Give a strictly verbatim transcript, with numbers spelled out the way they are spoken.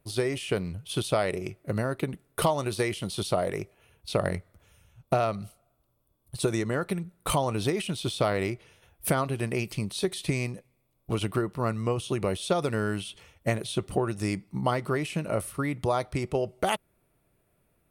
Colonization Society, American Colonization Society, sorry. Um, so the American Colonization Society, founded in eighteen sixteen, was a group run mostly by Southerners, and it supported the migration of freed black people back